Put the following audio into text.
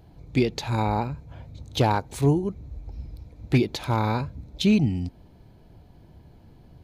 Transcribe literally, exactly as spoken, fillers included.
เปียธาจากฟรุตเปียธาจิน